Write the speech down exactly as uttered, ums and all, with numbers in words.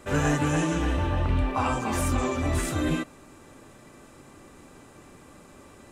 Are we floating free?